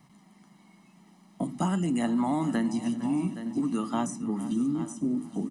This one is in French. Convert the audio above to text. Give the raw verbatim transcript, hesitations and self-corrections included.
On parle également d'individus ou de races bovines ou autres.